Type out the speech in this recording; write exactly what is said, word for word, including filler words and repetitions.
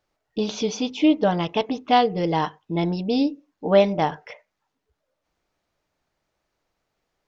Il se situe dans la capitale de la Namibie, Windhoek.